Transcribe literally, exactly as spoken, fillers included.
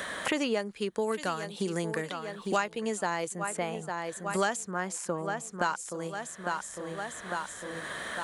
After the young people were gone, he lingered, wiping his eyes and saying, "Bless my soul," thoughtfully.